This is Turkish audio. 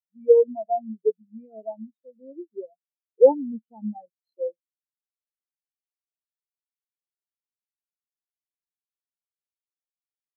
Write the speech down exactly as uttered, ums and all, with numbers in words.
iyi olmadan yüzebilmeyi öğrenmiş oluyoruz ya. O mükemmel bir şey.